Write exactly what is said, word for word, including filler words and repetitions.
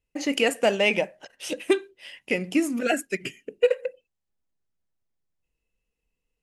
كانش اكياس تلاجة. كان كيس بلاستيك.